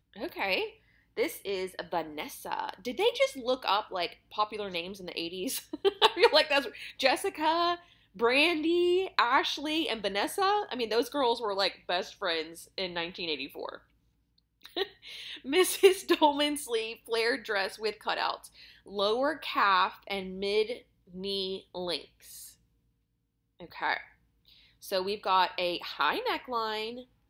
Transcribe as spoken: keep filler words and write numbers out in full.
Okay. This is Vanessa. Did they just look up, like, popular names in the eighties? I feel like that's Jessica, Brandy, Ashley, and Vanessa. I mean, those girls were, like, best friends in nineteen eighty-four. Missus Dolman sleeve, flared dress with cutouts. Lower calf and mid-knee links. Okay. So we've got a high neckline,